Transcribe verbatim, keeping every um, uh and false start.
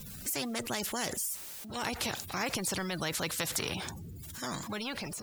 say midlife was? Well, I, can, I consider midlife like fifty. Huh. What do you consider?